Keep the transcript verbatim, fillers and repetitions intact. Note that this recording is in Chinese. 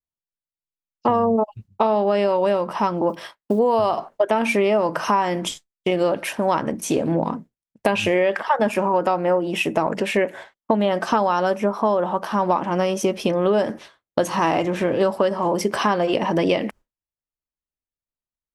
哦嗯，哦，我有我有看过，不过我当时也有看这个春晚的节目啊。当嗯时看的时候我倒没有意识到，就是后面看完了之后，然后看网上的一些评论，我才就是又回头去看了一眼他的演出。